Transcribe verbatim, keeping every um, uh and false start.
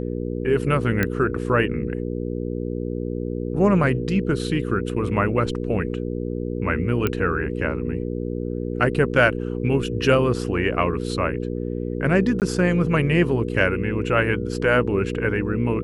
if nothing occurred to frighten me. One of my deepest secrets was my West Point, my military academy. I kept that most jealously out of sight, and I did the same with my naval academy, which I had established at a remote